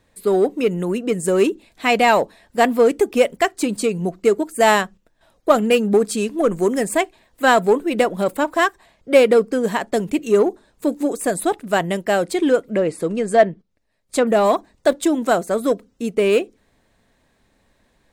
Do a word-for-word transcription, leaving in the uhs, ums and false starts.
số miền núi biên giới, hải đảo gắn với thực hiện các chương trình mục tiêu quốc gia. Quảng Ninh bố trí nguồn vốn ngân sách và vốn huy động hợp pháp khác để đầu tư hạ tầng thiết yếu, phục vụ sản xuất và nâng cao chất lượng đời sống nhân dân. Trong đó, tập trung vào giáo dục, y tế.